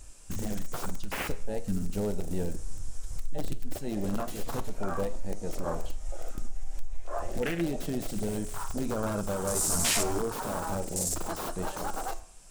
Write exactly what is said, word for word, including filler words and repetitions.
Now you can just sit back and enjoy the view. As you can see, we're not your typical backpackers lodge. Whatever you choose to do, we go out of our way to ensure your stay at home is special.